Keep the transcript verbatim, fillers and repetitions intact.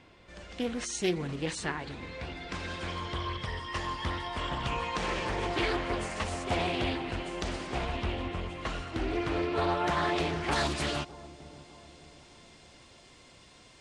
pelo seu aniversário.